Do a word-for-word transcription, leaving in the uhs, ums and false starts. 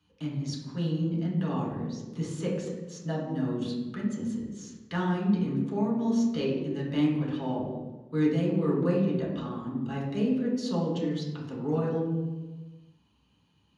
and his queen and daughters, the six snub-nosed princesses, dined in formal state in the banquet hall, where they were waited upon by favoured soldiers of the royal